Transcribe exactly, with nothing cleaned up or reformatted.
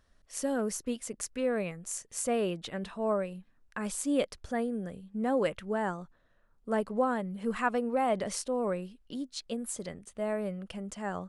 So speaks experience, sage and hoary. I see it plainly, know it well, like one who, having read a story, each incident therein can tell.